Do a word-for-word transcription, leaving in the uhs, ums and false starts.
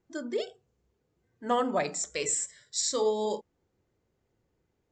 to the non-white space. So